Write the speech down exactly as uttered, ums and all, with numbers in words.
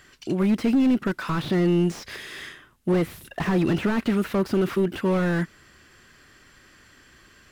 Were you taking any precautions with how you interacted with folks on the food tour?